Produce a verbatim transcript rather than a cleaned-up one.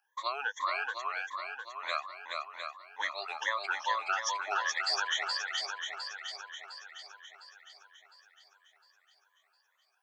Clone it, clone it, clone it, clone it. No, no, no. We will encounter encounters important exceptions.